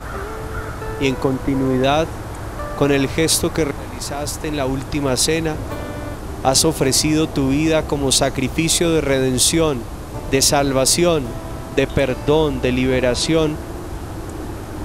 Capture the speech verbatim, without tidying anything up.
Y en continuidad con el gesto que realizaste en la última cena, has ofrecido tu vida como sacrificio de redención, de salvación, de perdón, de liberación,